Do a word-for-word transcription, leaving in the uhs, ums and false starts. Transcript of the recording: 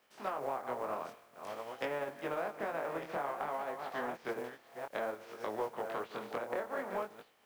not a lot going on. And, you know, that's kind of at least how, how I experienced it as a local person. But every once